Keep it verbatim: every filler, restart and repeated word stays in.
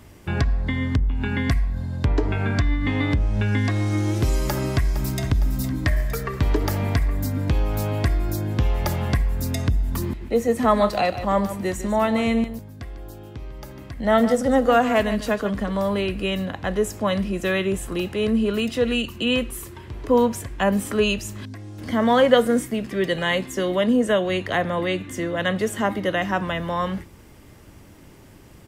This is how much I pumped this morning. Now I'm just gonna go ahead and check on Kamole again. At this point, he's already sleeping. He literally eats, poops, and sleeps. Kamole doesn't sleep through the night, so when he's awake, I'm awake too. And I'm just happy that I have my mom.